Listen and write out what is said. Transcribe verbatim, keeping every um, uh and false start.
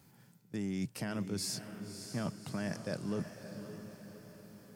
the cannabis, you know, plant that looked